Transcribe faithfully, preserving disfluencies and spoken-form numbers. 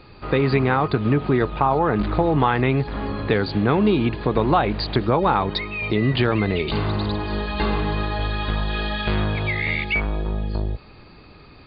Phasing out of nuclear power and coal mining, there's no need for the lights to go out in Germany.